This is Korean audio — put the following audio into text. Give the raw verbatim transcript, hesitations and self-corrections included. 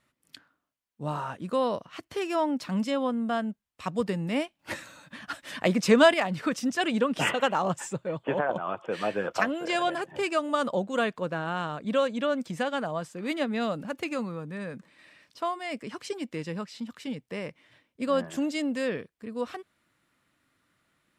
와, 이거 하태경 장제원만 바보 됐네? 아, 이게 제 말이 아니고 진짜로 이런 기사가 나왔어요. 기사가 나왔어요. 맞아요. 장제원, 봤어요. 하태경만 억울할 거다. 이런 이런 기사가 나왔어요. 왜냐하면 하태경 의원은 처음에 그 혁신위 때죠. 혁신 혁신위 때 이거 네. 중진들 그리고 한